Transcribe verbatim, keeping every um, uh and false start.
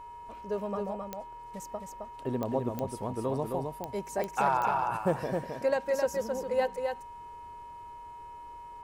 devant maman, maman. N'est-ce pas, n'est-ce pas? Et les mamans, et les mamans de prendre soin de leurs enfants. enfants. Exactement. Ah. Que la paix soit sur vous et à